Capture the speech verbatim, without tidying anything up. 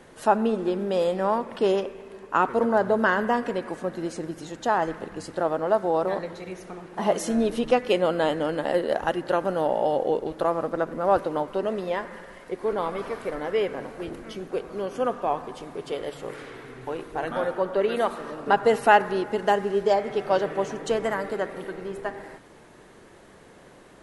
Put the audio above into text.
famiglie in meno che aprono una domanda anche nei confronti dei servizi sociali, perché si trovano lavoro, eh, significa che non, non eh, ritrovano o, o trovano per la prima volta un'autonomia economica che non avevano, quindi cinque, non sono pochi, cinquecento, adesso poi paragone con Torino, ma per, farvi, per darvi l'idea di che cosa può succedere anche dal punto di vista